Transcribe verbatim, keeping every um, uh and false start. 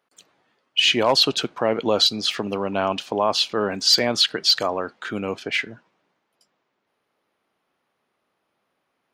She also took private lessons from the renowned philosopher and Sanskrit scholar Kuno Fischer.